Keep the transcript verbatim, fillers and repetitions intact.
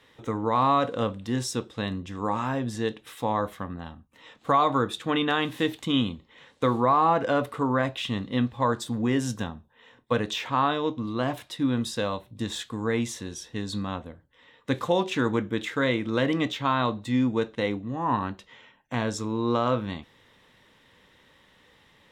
The rod of discipline drives it far from them. Proverbs twenty-nine fifteen. The rod of correction imparts wisdom, but a child left to himself disgraces his mother. The culture would betray letting a child do what they want as loving.